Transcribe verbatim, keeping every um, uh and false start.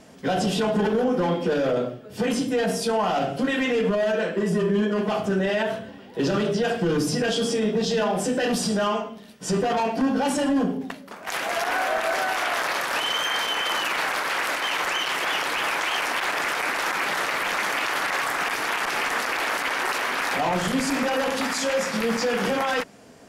Gratifiant pour nous, donc euh, félicitations à tous les bénévoles, les élus, nos partenaires. Et j'ai envie de dire que si la chaussée des géants c'est hallucinant, c'est avant tout grâce à vous. Alors juste une dernière petite chose qui nous tient vraiment à